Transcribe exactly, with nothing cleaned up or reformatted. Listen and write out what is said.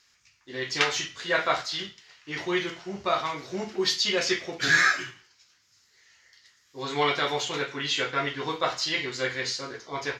Il a été ensuite pris à partie et roué de coups par un groupe hostile à ses propos. Heureusement, l'intervention de la police lui a permis de repartir et aux agresseurs d'être interpellés.